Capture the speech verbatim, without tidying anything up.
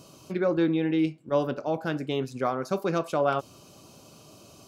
to be able to do in Unity, relevant to all kinds of games and genres. Hopefully helps y'all out.